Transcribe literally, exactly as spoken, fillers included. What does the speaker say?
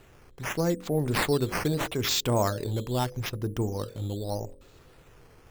This light formed a sort of sinister star in the blackness of the door and the wall.